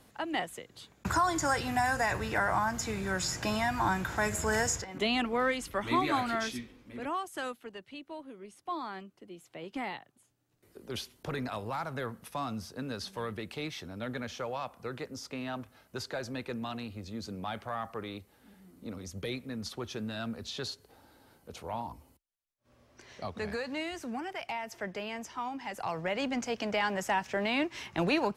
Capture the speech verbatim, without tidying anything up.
a message. I'm calling to let you know that we are on to your scam on Craigslist. And Dan worries for Maybe homeowners, but also for the people who respond to these fake ads. They're putting a lot of their funds in this for a vacation, and they're going to show up. They're getting scammed. This guy's making money. He's using my property. Mm-hmm. You know, he's baiting and switching them. It's just, it's wrong. Okay. The good news, one of the ads for Dan's home has already been taken down this afternoon, and we will